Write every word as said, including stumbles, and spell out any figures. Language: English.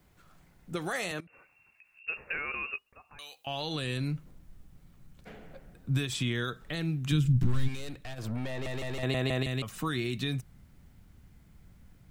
the Rams all in this year and just bring in as many free agents